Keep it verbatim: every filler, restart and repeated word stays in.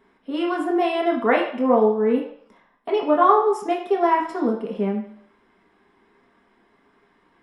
He was a man of great drollery, and it would almost make you laugh to look at him.